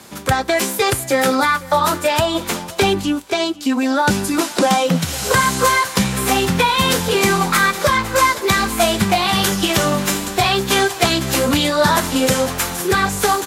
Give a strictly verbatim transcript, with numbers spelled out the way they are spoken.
Brother, sister, laugh all day. Thank you, thank you, we love to play. Clap, clap, say thank you. I clap, clap, now say thank you. Thank you, thank you, we love you. Smile so